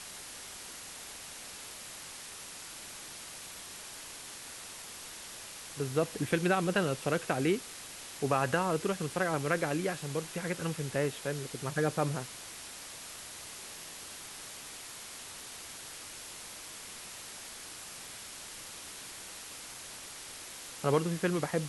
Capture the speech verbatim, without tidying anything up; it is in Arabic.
بالظبط. الفيلم ده عامه انا اتفرجت عليه، وبعدها على طول رحت بتفرج على مراجعه ليه، عشان برضه في حاجات انا ما فهمتهاش، فاهم، اللي كنت محتاج افهمها. انا برضه في فيلم بحبه